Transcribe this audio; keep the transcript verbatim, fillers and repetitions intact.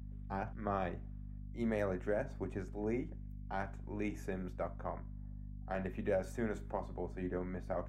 at my email address, which is lee at lee sims dot com. And if you do as soon as possible so you don't miss out